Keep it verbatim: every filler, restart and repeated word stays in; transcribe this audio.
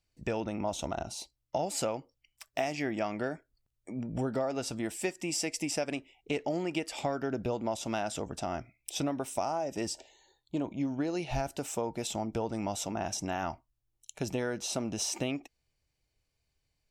building muscle mass. Also, as you're younger, regardless of your fifty, sixty, seventy, it only gets harder to build muscle mass over time. So number five is, you know, you really have to focus on building muscle mass now, because there are some distinct